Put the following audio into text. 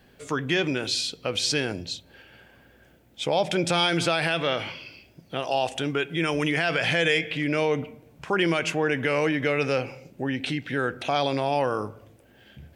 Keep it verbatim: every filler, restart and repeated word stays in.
forgiveness of sins. So oftentimes I have a, not often, but you know, when you have a headache, you know pretty much where to go. You go to the, where you keep your Tylenol or